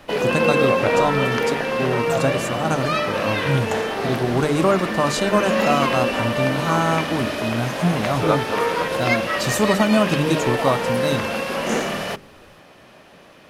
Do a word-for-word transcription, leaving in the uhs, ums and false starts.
주택 가격이 백 점 찍고 두 자릿수 하락을 했고요. 음. 그리고 올해 일월부터 실거래가가 반등하고 있기는 했네요. 그러니까 지수로 설명을 드리는 게 좋을 것 같은데